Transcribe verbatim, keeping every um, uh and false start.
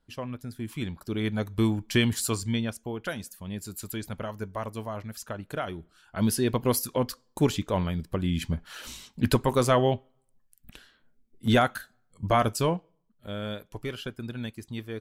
na ten swój film, który jednak był czymś, co zmienia społeczeństwo, nie? Co, co jest naprawdę bardzo ważne w skali kraju. A my sobie po prostu od kursik online odpaliliśmy. I to pokazało, jak bardzo e, po pierwsze ten rynek jest niewy